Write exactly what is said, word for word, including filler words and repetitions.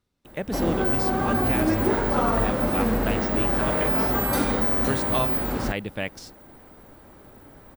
episode of this podcast. So we have Valentine's Day topics. First off, the side effects